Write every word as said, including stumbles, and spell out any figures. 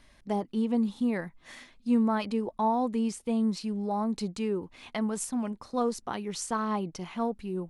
that even here you might do all these things you long to do, and with someone close by your side to help you.